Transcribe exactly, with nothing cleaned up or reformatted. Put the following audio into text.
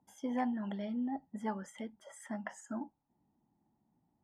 Suzanne Lenglen, zéro sept, cinq cents.